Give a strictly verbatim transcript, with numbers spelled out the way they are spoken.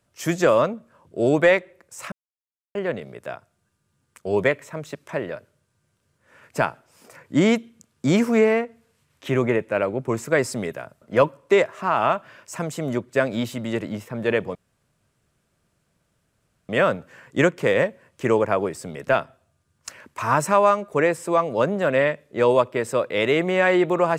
주전 오백삼십팔 년입니다. 오백삼십팔 년. 자, 이 이후에 기록이 됐다라고 볼 수가 있습니다. 역대하 삼십육 장 이십이 절 이십삼 절에 보면 이렇게 기록을 하고 있습니다. 바사왕 고레스왕 원년에 여호와께서 에레미야 입으로